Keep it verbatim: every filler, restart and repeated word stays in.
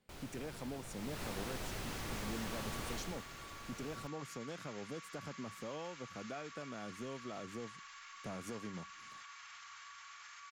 כי תראה חמור שונאך רובץ, זה נקרא בספר שמות, כי תראה חמור שונאך רובץ תחת מסעו וחדלת מעזוב לעזוב, תעזוב עמו.